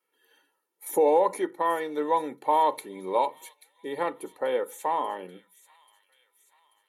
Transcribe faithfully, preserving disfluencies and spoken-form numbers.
For occupying the wrong parking lot, he had to pay a fine.